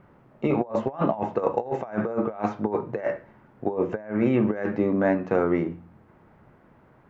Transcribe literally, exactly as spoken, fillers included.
It was one of the old fiberglass boats that were very rudimentary.